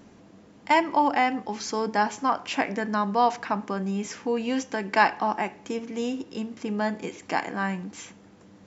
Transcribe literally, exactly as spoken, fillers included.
M O M also does not track the number of companies who use the guide or actively implement its guidelines